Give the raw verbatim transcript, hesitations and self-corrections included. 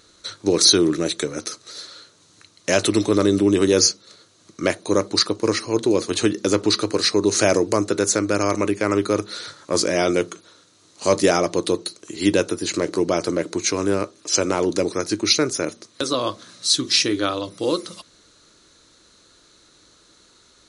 volt szőrül nagykövet. El tudunk onnan indulni, hogy ez mekkora puskaporos hordó volt? Vagy hogy ez a puskaporos hordó felrobbant december harmadikán, amikor az elnök hadjállapotot hirdetett és megpróbálta megpucsolni a fennálló demokratikus rendszert? Ez a szükségállapot